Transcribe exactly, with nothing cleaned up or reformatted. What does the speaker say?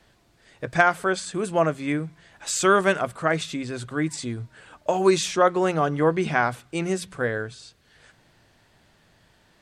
Epaphras, who is one of you, a servant of Christ Jesus, greets you, always struggling on your behalf in his prayers.